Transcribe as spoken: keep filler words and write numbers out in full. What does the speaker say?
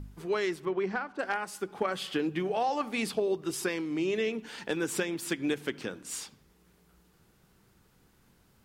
ways, but we have to ask the question, do all of these hold the same meaning and the same significance?